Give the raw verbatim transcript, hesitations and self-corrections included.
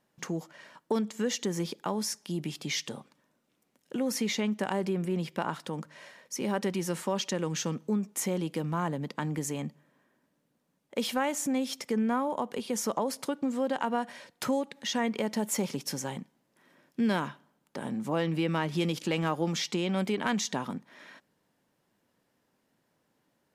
Tuch und wischte sich ausgiebig die Stirn. Lucy schenkte all dem wenig Beachtung. Sie hatte diese Vorstellung schon unzählige Male mit angesehen. Ich weiß nicht genau, ob ich es so ausdrücken würde, aber tot scheint er tatsächlich zu sein. Na, dann wollen wir mal hier nicht länger rumstehen und ihn anstarren.